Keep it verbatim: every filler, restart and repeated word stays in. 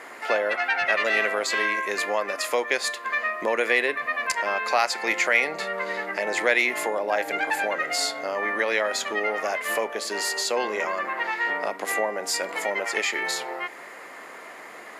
player at Lynn University is one that's focused, motivated, uh, classically trained, and is ready for a life in performance. Uh, we really are a school that focuses solely on uh, performance and performance issues.